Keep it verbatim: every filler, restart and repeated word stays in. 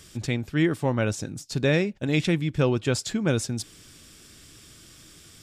contain three or four medicines. Today, an H I V pill with just two medicines